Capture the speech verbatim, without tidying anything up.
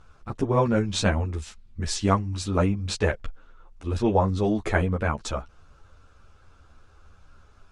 At the well-known sound of Miss Young's lame step, the little ones all came about her.